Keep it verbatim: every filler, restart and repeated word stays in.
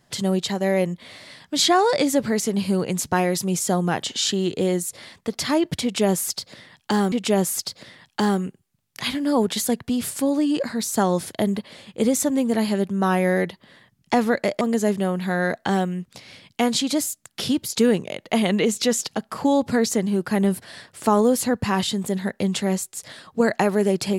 to know each other. And Michelle is a person who inspires me so much. She is the type to just, um, to just, um, I don't know, just like be fully herself. And it is something that I have admired ever, as long as I've known her. Um, and she just keeps doing it and is just a cool person who kind of follows her passions and her interests wherever they take